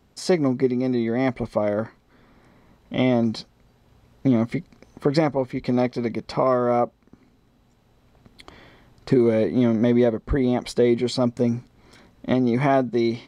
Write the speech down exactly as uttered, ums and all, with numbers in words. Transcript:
signal getting into your amplifier. And, you know, if you, for example, if you connected a guitar up to a, you know, maybe you have a preamp stage or something, and you had the